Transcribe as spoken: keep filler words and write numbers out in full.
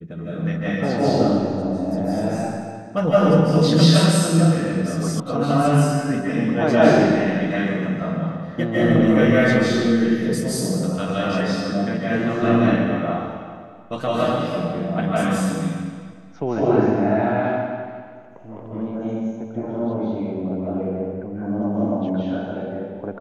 みたいなので、ね、そうそうそう。まあ、でも、どっちかしらすごい、必ずついて、みたいなのが、いや、意外が意外そうだったら、意外が意外ないのが、分かったりありますね。そうですね。本当にテクノロジーを